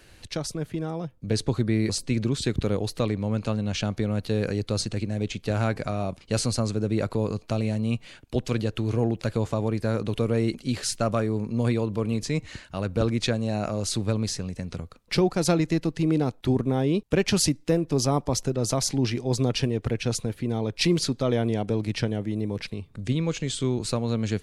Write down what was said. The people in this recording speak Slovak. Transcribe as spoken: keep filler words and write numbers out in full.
časné finále? Bez pochyby z tých družstiev, ktoré ostali momentálne na šampionáte, je to asi taký najväčší ťahák a ja som sám zvedavý, ako Taliani potvrdia tú rolu takého favorita, do ktorej ich stavajú mnohí odborníci, ale Belgičania sú veľmi silní tento rok. Čo ukázali tieto týmy na turnaji? Prečo si tento zápas teda zaslúži označenie predčasné finále? Čím sú Taliani a Belgičania výnimoční? Výnimoční sú samozrejme, že